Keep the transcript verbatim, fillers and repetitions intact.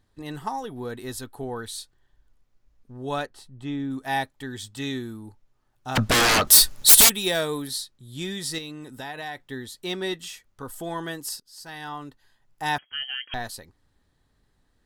in Hollywood is, of course, what do actors do about studios using that actor's image, performance, sound after passing?